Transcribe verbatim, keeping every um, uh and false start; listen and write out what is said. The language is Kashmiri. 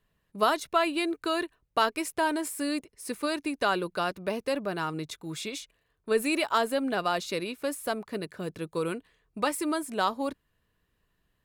واجپاین کٔر پٲکِستانس سۭتۍ سِفٲرتی تعلُقات بہتر بناونٕچ کوٗشش، ؤزیٖرِ اعظم نواز شریٖفس سمکھنہٕ خٲطرٕ کوٚرُن بسہِ منٛز لاہور۔